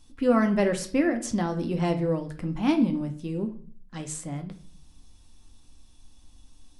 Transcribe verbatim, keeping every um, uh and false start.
"Hope you are in better spirits now that you have your old companion with you," I said.